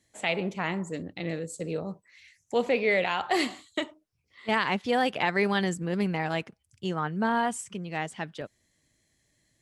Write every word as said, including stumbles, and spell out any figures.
Exciting times. And I know the city will, we'll figure it out. Yeah. I feel like everyone is moving there, like Elon Musk, and you guys have Joe